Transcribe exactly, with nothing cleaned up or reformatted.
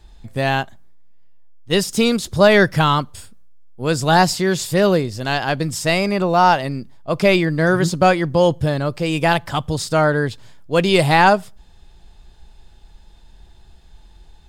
that. This team's player comp was last year's Phillies, and I, I've been saying it a lot. And, okay, you're nervous mm-hmm. about your bullpen. Okay, you got a couple starters. What do you have?